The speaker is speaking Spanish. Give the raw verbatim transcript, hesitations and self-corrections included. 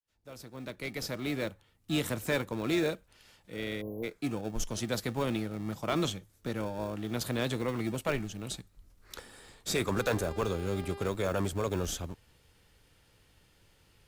Darse cuenta que hay que ser líder y ejercer como líder, eh, y luego pues cositas que pueden ir mejorándose, pero en líneas generales yo creo que el equipo es para ilusionarse. Sí, completamente de acuerdo. Yo, yo creo que ahora mismo lo que nos